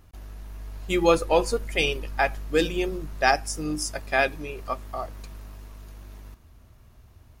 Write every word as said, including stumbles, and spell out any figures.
He was also trained at William Dadson's Academy of Art.